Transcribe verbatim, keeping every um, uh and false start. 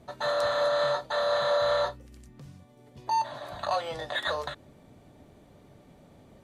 All units code.